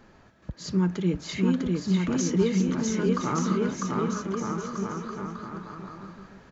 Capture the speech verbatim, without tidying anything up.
Смотреть фильм непосредственно.